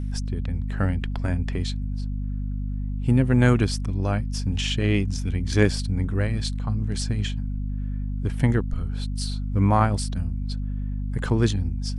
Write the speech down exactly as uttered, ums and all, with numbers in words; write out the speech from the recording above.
nested in currant plantations. He never noticed the lights and shades that exist in the grayest conversation, the finger posts, the milestones, the collisions,